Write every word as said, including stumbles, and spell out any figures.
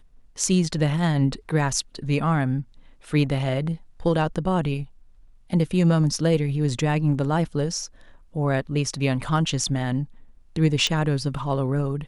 seized the hand, grasped the arm, freed the head, pulled out the body, and a few moments later he was dragging the lifeless, or at least the unconscious man, through the shadows of Hollow Road.